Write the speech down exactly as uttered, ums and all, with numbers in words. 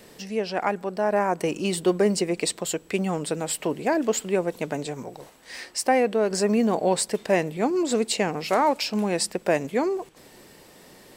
Wie, że albo da radę i zdobędzie w jakiś sposób pieniądze na studia, albo studiować nie będzie mógł. Staje do egzaminu o stypendium, zwycięża, otrzymuje stypendium.